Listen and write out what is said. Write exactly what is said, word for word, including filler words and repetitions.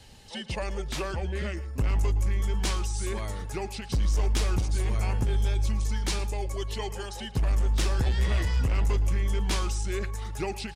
She tryna jerk me, Lamborghini Mercy. Swerve. Yo chick, she so thirsty. Swerve. I'm in that two C Lambo with your girl, she tryna jerk me, Lamborghini Mercy. Yo chick.